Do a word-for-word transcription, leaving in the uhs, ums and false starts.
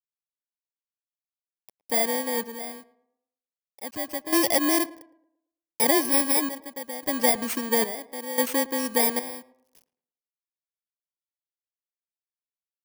Punjabi singer